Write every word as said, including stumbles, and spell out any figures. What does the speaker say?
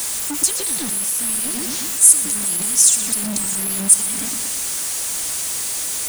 Difficulty for you, said the lady, stroking Dorian's head.